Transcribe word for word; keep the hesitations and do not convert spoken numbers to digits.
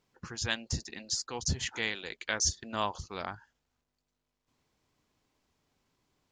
presented in Scottish Gaelic as Fionnlagh.